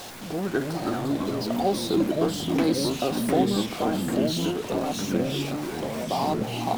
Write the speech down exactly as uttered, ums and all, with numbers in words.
Border Town is also the birthplace of former Prime Minister of Australia, Bob Hawke.